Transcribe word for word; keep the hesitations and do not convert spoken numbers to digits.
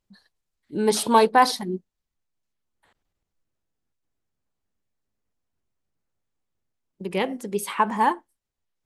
مش my passion. بجد بيسحبها.